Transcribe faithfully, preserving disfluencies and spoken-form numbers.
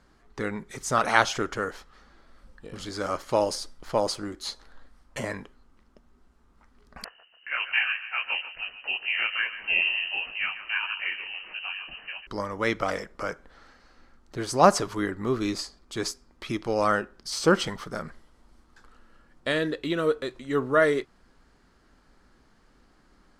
They're, it's not AstroTurf, yeah. which is uh, false false roots. And blown away by it. But there's lots of weird movies, just people aren't searching for them. And, you know, you're right.